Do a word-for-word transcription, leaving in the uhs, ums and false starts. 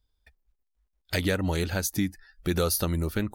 اگر مایل هستید به داستامینوفن